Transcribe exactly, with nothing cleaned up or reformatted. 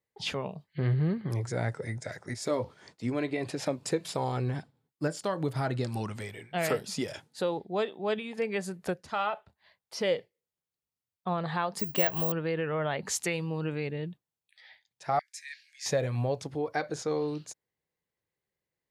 True. Mm-hmm. Exactly, exactly. So do you want to get into some tips on, let's start with how to get motivated All first. Right. Yeah. So what, what do you think is the top tip on how to get motivated or like stay motivated? Top tip, we said in multiple episodes,